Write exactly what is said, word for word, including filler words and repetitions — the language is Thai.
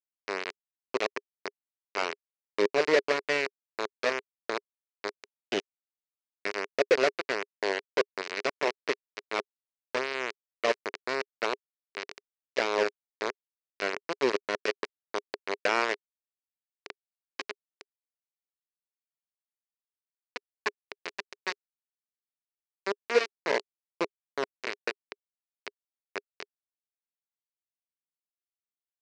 หรือถ้าเรียกว่าแม่เป็นก็เป็นลักษณะของกฎหมายและความผิดนะครับว่าเราสามารถรับเจ้าผู้อื่นมาเป็นได้